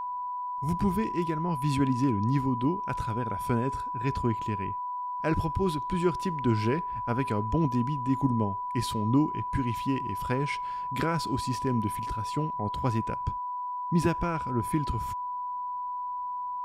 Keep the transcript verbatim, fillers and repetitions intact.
Vous pouvez également visualiser le niveau d'eau à travers la fenêtre rétroéclairée. Elle propose plusieurs types de jets avec un bon débit d'écoulement, et son eau est purifiée et fraîche grâce au système de filtration en trois étapes. Mis à part le filtre